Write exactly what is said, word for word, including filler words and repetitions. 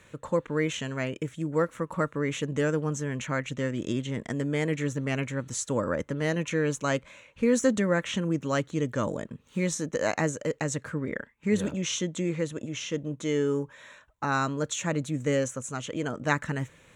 a corporation, right? If you work for a corporation, they're the ones that are in charge. They're the agent, and the manager is the manager of the store, right? The manager is like, here's the direction we'd like you to go in. Here's the, as as a career. Here's yeah. what you should do. Here's what you shouldn't do. Um, let's try to do this. Let's not, you know, that kind of